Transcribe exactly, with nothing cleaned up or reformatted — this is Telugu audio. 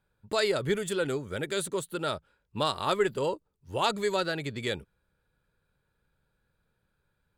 పై అభిరుచులను వెనకేసుకొస్తున్న మా ఆవిడతో వాగ్వివాదానికి దిగాను.